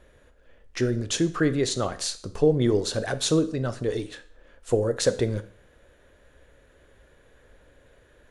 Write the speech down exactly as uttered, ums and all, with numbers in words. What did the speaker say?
During the two previous nights, the poor mules had absolutely nothing to eat, for, excepting